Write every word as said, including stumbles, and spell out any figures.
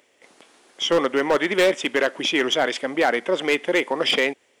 Sono due modi diversi per acquisire, usare, scambiare e trasmettere conoscenze